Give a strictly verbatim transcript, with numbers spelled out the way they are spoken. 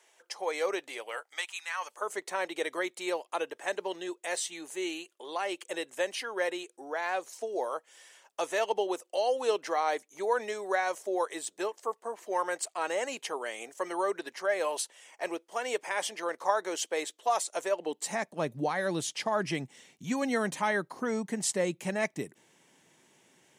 Toyota dealer, making now the perfect time to get a great deal on a dependable new S U V like an adventure-ready RAV four. Available with all-wheel drive, your new RAV four is built for performance on any terrain, from the road to the trails, and with plenty of passenger and cargo space, plus available tech like wireless charging, you and your entire crew can stay connected.